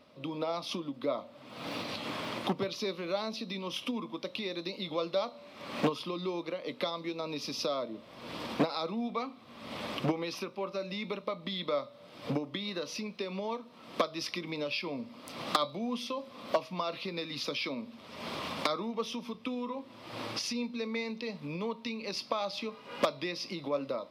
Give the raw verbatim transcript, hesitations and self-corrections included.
do nosso lugar. Com perseverança de nós turcos que querem igualdade, nós lo logra e cambio não necessário. Na Aruba, o mestre porta livre para viver, vida sem temor para discriminação, abuso ou marginalização. Aruba, seu futuro, simplesmente não tem espaço para desigualdade.